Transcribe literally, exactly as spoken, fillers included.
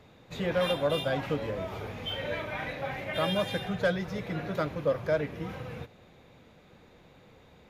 এটা গোटे बड़ दायित्व दिया काम सेठू चली किंतु दरकार ये